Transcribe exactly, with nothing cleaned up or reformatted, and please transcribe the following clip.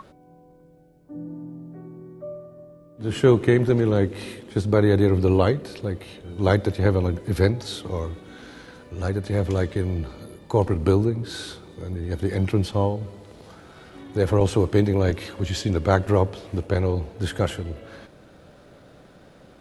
The show came to me like just by the idea of the light, like light that you have at like events or light that you have like in corporate buildings, and you have the entrance hall. Therefore also a painting like what you see in the backdrop, the panel discussion.